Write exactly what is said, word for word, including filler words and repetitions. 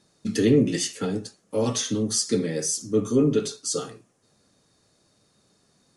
die Dringlichkeit ordnungsgemäß begründet sein.